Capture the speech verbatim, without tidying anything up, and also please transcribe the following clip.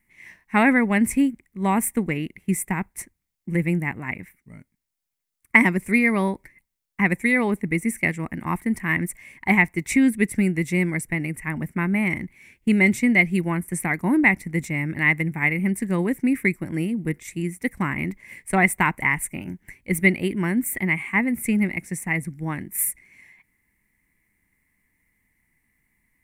However, once he lost the weight, he stopped living that life. Right. I have a three-year-old. I have a three-year-old with a busy schedule, and oftentimes I have to choose between the gym or spending time with my man. He mentioned that he wants to start going back to the gym, and I've invited him to go with me frequently, which he's declined, so I stopped asking. It's been eight months, and I haven't seen him exercise once.